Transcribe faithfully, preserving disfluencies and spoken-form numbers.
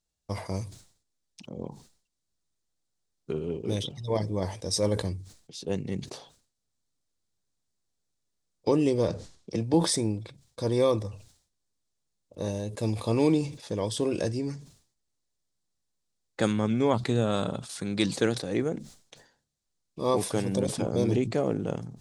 أها. اه. ماشي أه، كده، واحد واحد. أسألك أنا. اسألني انت. قول لي بقى، البوكسينج كرياضة آه كان قانوني في العصور القديمة؟ كان ممنوع كده في انجلترا تقريبا. اه، في وكان فترات في معينة. امريكا ولا؟